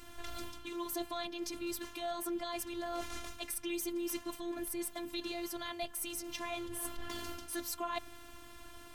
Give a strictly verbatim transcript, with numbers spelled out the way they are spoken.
You'll also find interviews with girls and guys we love, exclusive music performances and videos on our next season trends. Subscribe.